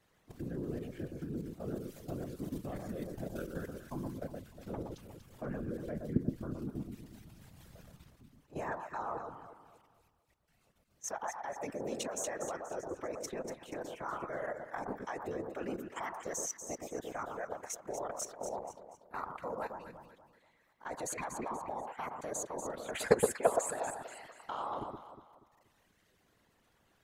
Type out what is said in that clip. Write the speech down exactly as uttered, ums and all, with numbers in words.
in their relationships with others, others who they have that very common effect. So, how does it affect you personally? Yeah, um, so I, I think Nietzsche said what doesn't break you makes you stronger. I, I do believe practice makes you stronger, like sports or um, programming. I just have a lot more practice over a certain skill set. Um,